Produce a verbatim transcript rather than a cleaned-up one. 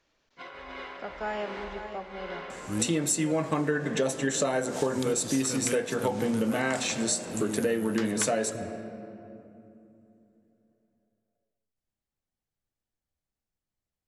Какая будет погода? T M C one hundred, adjust your size according to the species that you're hoping to match. Just for today, we're doing a size.